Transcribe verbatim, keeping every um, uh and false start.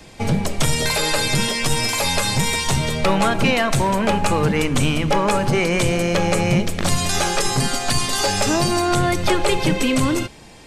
তোমাকে আপন করে নেব যে চুপি চুপি মন